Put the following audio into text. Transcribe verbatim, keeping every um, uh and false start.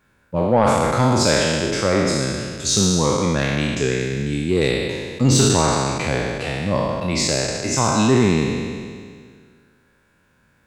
My wife had a conversation with a tradesman for some work we may need doing in the new year. Unsurprisingly, COVID came up, and he said, "It's like living